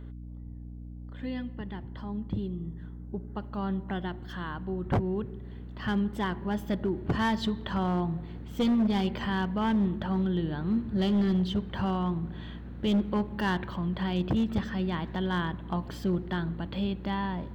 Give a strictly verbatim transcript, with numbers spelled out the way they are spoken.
เครื่องประดับท้องถิ่นอุปกรณ์ประดับขาบลูทูธทำจากวัสดุผ้าชุบทองเส้นใยคาร์บอนทองเหลืองและเงินชุบทองเป็นโอกาสของไทยที่จะขยายตลาดออกสู่ต่างประเทศได้